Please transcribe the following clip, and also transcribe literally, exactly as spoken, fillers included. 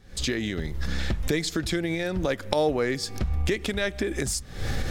Jay Ewing. Thanks for tuning in. Like always, get connected and